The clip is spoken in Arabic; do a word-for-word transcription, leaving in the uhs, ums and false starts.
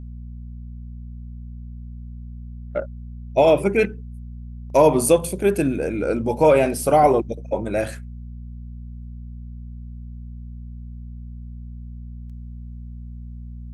اه فكره. اه بالظبط، فكره ال- ال- البقاء، يعني الصراع على البقاء من الاخر.